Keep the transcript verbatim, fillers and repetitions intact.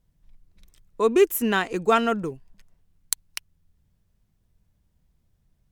Obi tsena egua no do.